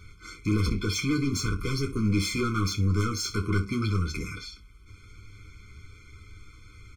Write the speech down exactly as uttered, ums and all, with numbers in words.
i la situació d'incertesa condiciona els models decoratius de les llars.